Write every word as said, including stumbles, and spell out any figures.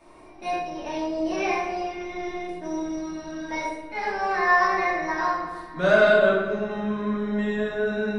ما لكم من